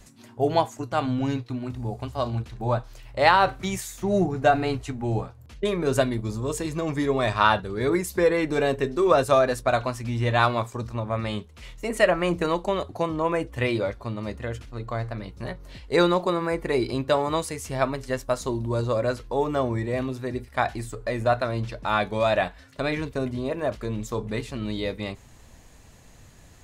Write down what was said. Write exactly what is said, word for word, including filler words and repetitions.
ou uma fruta muito, muito boa. Quando fala muito boa, é absurdamente boa. Sim, meus amigos, vocês não viram errado. Eu esperei durante duas horas para conseguir gerar uma fruta novamente. Sinceramente, eu não cronometrei. Eu cronometrei, acho que eu falei corretamente, né? Eu não cronometrei, então eu não sei se realmente já se passou duas horas ou não. Iremos verificar isso exatamente agora. Também juntei o dinheiro, né? Porque eu não sou besta, não ia vir aqui